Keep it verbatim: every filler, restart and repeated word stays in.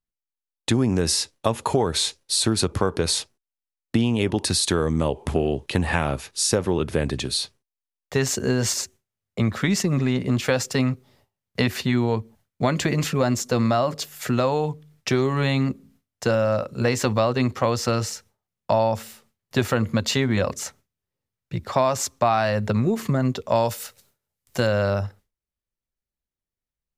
Doing this, of course, serves a purpose. Being able to stir a melt pool can have several advantages. This is increasingly interesting if you want to influence the melt flow during the laser welding process of different materials. Because by the movement of the